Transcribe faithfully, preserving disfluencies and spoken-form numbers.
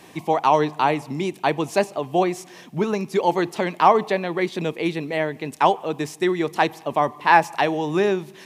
Before our eyes meet, I possess a voice willing to overturn our generation of Asian Americans out of the stereotypes of our past. I will live